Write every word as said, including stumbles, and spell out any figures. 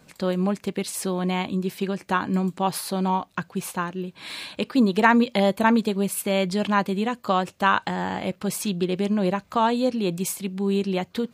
e molte persone in difficoltà non possono acquistarli, e quindi gram- eh, tramite queste giornate di raccolta eh, è possibile per noi raccoglierli e distribuirli a tutti